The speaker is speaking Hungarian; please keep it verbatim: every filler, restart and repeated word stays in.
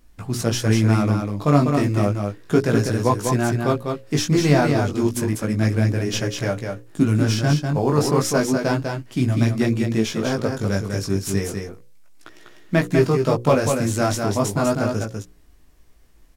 húszas rémálom, karanténnal, kötelező vakcinákkal és milliárdos gyógyszeripari megrendelésekkel, különösen, ha Oroszország után Kína meggyengítése lehet a következő cél. Megtiltotta a palesztin zászló használatát az